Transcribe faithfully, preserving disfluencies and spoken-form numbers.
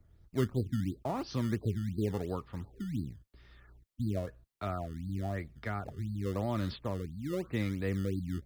which was going to be awesome because we'd be able to work from home. You know, uh, you know, I got hired on and started working, they made you